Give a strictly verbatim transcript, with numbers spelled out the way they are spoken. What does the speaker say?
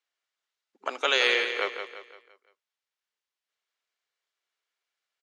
มันก็เลยแบบ